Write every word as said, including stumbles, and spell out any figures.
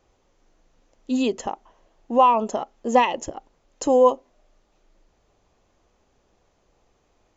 eat, want, that, to